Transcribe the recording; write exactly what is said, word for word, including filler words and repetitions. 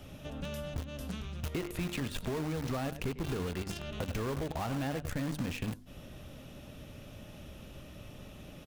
It features four-wheel drive capabilities, a durable automatic transmission,